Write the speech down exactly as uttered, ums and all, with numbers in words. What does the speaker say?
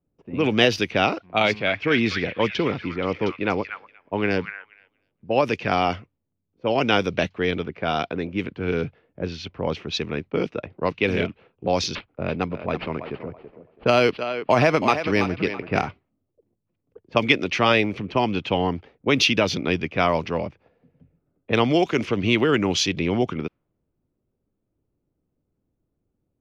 thing. Little Mazda car. Oh, okay. Three years ago, or two and a half years ago. I thought, you know what, I'm going to buy the car so I know the background of the car and then give it to her as a surprise for her seventeenth birthday, right? Get her yeah. license, uh, number plates on it, et cetera. So, so I haven't mucked around with getting the car. So I'm getting the train from time to time. When she doesn't need the car, I'll drive. And I'm walking from here. We're in North Sydney. I'm walking to the